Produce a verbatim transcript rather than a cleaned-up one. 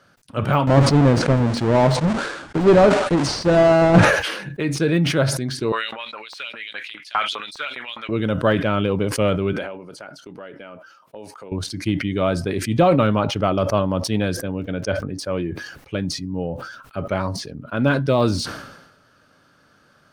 about Martinez coming to Arsenal. But, you know, it's uh, it's an interesting story, and one that we're certainly going to keep tabs on, and certainly one that we're going to break down a little bit further with the help of a tactical breakdown, of course, to keep you guys that if you don't know much about Lautaro Martinez, then we're going to definitely tell you plenty more about him. And that does